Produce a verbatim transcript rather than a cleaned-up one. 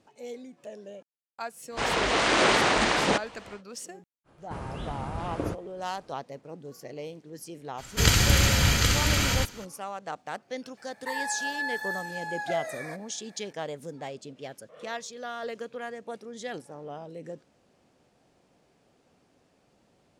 elitele. Ați și alte produse? Da, da, absolut la toate produsele, inclusiv la fructe. Oamenii, vă spun, s-au adaptat pentru că trăiesc și ei în economie de piață, nu? Și cei care vând aici în piață. Chiar și la legătura de pătrunjel sau la legătura